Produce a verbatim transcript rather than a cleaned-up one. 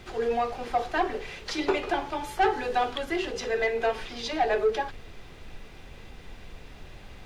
pour le moins confortable qu'il m'est impensable d'imposer, je dirais même d'infliger à l'avocat.